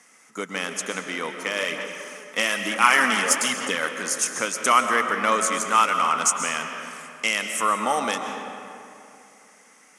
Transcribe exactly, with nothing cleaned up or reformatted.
Good man's gonna be okay. And the irony is deep there, because because Don Draper knows he's not an honest man. And for a moment,